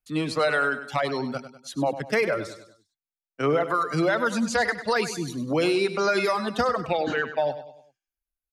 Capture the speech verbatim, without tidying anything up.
newsletter titled Small Potatoes. Whoever whoever's in second place is way below you on the totem pole there, Paul.